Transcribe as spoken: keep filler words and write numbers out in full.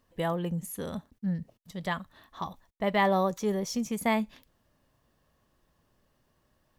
不要吝啬。嗯，就这样，好，拜拜咯，记得星期三